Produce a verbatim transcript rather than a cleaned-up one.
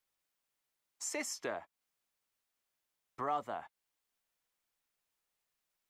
sister, brother.